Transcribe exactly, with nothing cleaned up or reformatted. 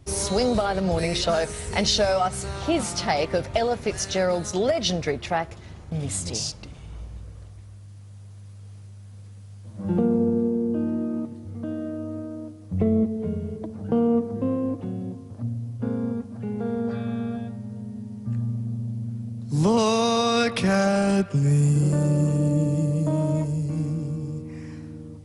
Swing by the morning show and show us his take of Ella Fitzgerald's legendary track, Misty. Misty. Look at me,